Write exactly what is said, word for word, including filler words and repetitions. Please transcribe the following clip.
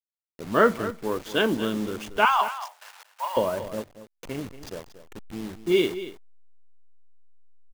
The merchants were assembling their stocks. The boy helped the king sell the here.